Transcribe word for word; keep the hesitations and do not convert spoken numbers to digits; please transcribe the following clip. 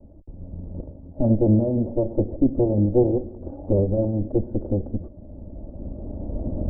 and the names of the people involved were very difficult to